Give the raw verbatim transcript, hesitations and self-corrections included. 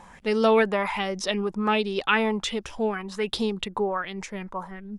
They lowered their heads, and with mighty, iron-tipped horns they came to gore and trample him.